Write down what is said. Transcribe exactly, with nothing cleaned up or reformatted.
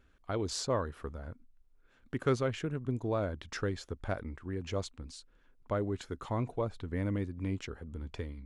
I was sorry for that, because I should have been glad to trace the patent readjustments by which the conquest of animated nature had been attained.